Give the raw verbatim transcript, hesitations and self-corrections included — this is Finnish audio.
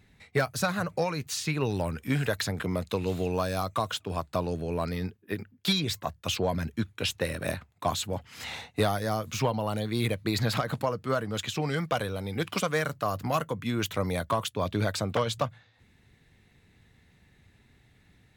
Ja sähän olit silloin yhdeksänkymmentäluvulla ja kaksituhattaluvulla niin kiistatta Suomen ykkös-T V-kasvo. Ja, ja suomalainen viihdebisnes aika paljon pyöri myöskin sun ympärillä. Niin nyt kun sä vertaat Marco Bjurströmiä kaksituhattayhdeksäntoista